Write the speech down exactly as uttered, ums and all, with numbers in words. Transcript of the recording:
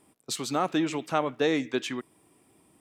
This was not the usual time of day that you would